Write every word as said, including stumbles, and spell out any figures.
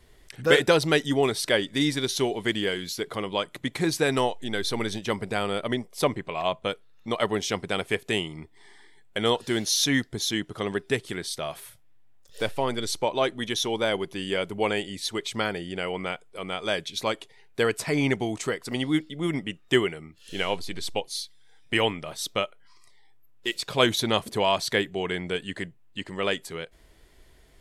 The, but it does make you want to skate. These are the sort of videos that kind of like, because they're not, you know, someone isn't jumping down a, I mean, some people are, but not everyone's jumping down a fifteen, and they're not doing super, super kind of ridiculous stuff. They're finding a spot like we just saw there with the uh, the one eighty switch Manny, you know, on that on that ledge. It's like they're attainable tricks. I mean, you, you wouldn't be doing them, you know, obviously the spot's beyond us, but it's close enough to our skateboarding that you could you can relate to it.